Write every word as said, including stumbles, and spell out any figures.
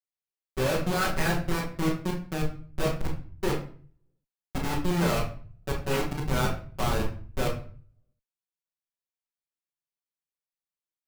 does not have characteristics of substance six, it is enough that they do not find substance.